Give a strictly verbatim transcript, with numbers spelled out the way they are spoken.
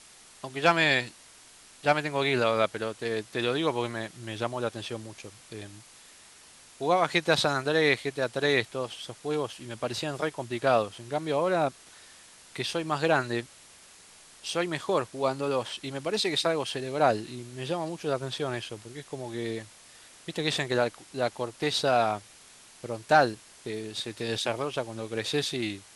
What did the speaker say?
Aunque ya me ya me tengo que ir, la verdad, pero te, te lo digo porque me, me llamó la atención mucho. Eh, jugaba G T A San Andrés, G T A tres, todos esos juegos y me parecían re complicados. En cambio ahora que soy más grande, soy mejor jugándolos y me parece que es algo cerebral y me llama mucho la atención eso, porque es como que, viste que dicen que la, la corteza frontal eh, se te desarrolla cuando creces y